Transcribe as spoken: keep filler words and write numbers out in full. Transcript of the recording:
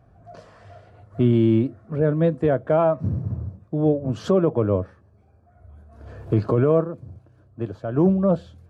Y realmente acá hubo un solo color, el color de los alumnos